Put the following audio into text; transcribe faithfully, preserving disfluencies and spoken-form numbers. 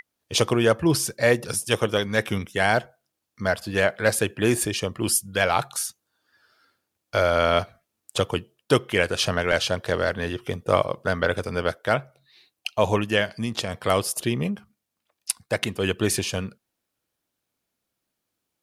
És akkor ugye a plusz egy, az gyakorlatilag nekünk jár, mert ugye lesz egy PlayStation Plus Deluxe, csak hogy tökéletesen meg lehessen keverni egyébként az embereket a nevekkel, ahol ugye nincsen cloud streaming, tekintve, hogy a PlayStation